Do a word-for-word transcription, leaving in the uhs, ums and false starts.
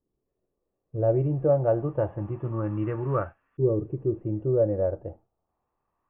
Labirintoan galduta sentitu nuen nire burua zu aurkitu zintudanera arte.